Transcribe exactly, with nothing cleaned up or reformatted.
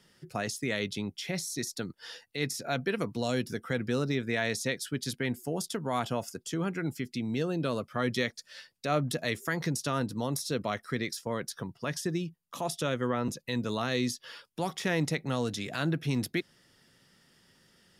replace the ageing CHESS system. It's a bit of a blow to the credibility of the A S X, which has been forced to write off the two hundred fifty million dollars project, dubbed a Frankenstein's monster by critics for its complexity, cost overruns and delays. Blockchain technology underpins Bitcoin